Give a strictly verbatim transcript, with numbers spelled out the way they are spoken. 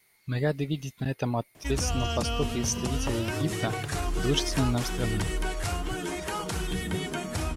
Мы рады видеть на этом ответственном посту представителя Египта, дружественной нам страны.